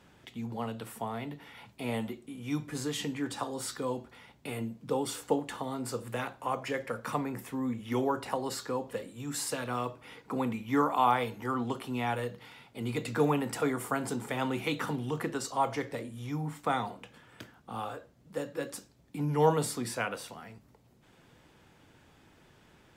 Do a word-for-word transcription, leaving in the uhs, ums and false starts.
you wanted to find, and you positioned your telescope, and those photons of that object are coming through your telescope that you set up, going to your eye, and you're looking at it, and you get to go in and tell your friends and family, hey, come look at this object that you found. Uh, that, that's enormously satisfying.